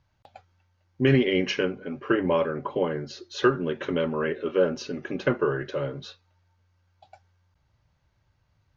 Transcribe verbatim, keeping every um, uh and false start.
Many ancient and pre-modern coins certainly commemorate events in contemporary times.